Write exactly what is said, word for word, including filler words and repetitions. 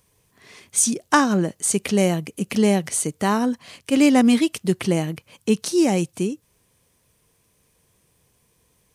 Si Arles c'est Clergue et Clergue c'est Arles, quelle est l'Amérique de Clergue et qui a été